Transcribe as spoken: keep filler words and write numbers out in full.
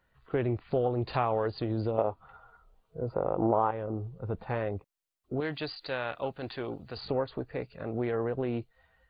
creating falling towers. You use a, as a lion, as a tank. We're just uh, open to the source we pick, and we are really